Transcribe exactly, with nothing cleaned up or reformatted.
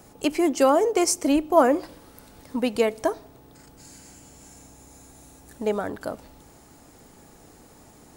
If you join this three point, we get the demand curve.